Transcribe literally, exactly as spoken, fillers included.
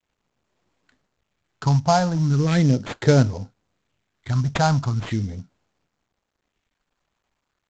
Compiling the Linux kernel can be time-consuming.